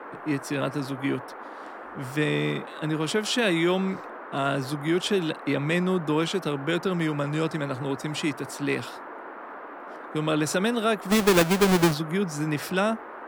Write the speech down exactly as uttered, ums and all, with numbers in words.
יצירת הזוגיות. ואני חושב שהיום הזוגיות של ימינו דורשת הרבה יותר מיומנויות אם אנחנו רוצים שהיא תצליח. כלומר, לסמן רק וי ולהגיד לנו בזוגיות זה נפלא,